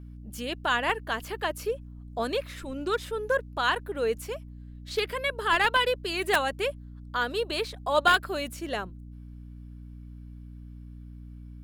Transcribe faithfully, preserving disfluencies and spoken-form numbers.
যে পাড়ার কাছাকাছি অনেক সুন্দর সুন্দর পার্ক রয়েছে সেখানে ভাড়া বাড়ি পেয়ে যাওয়াতে আমি বেশ অবাক হয়েছিলাম।